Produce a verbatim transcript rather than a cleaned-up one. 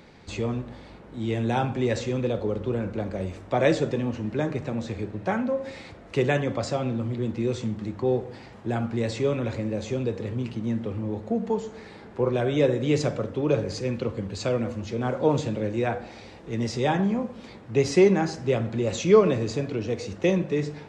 y en la ampliación de la cobertura en el plan CAIF. Para eso tenemos un plan que estamos ejecutando, que el año pasado, en el dos mil veintidós, implicó la ampliación o la generación de tres mil quinientos nuevos cupos, por la vía de diez aperturas de centros que empezaron a funcionar, once en realidad, en ese año, decenas de ampliaciones de centros ya existentes,